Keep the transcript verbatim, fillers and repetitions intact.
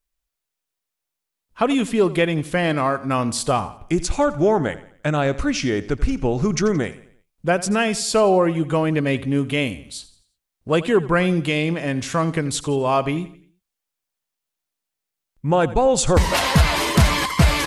How do you feel getting fan art non-stop? It's heartwarming, and I appreciate the people who drew me. That's nice. So are you going to make new games? Like your brain game and Shrunken School Obby? My balls hurt.